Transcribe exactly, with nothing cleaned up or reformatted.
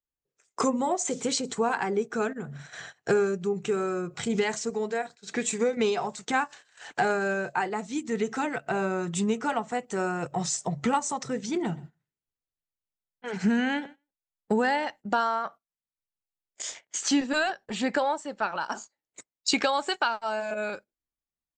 Comment c'était chez toi à l'école? Heu, donc heu, primaire, secondaire, tout ce que tu veux, mais en tout cas, heu, à la vie de l'école, heu, d'une école en fait, heu, en c en plein centre-ville? Mmh mh. Ouais, ben, si tu veux, je vais commencer par là. Je vais commencer par, heu